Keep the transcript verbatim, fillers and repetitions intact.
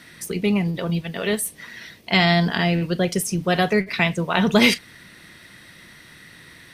sleeping and don't even notice. And I would like to see what other kinds of wildlife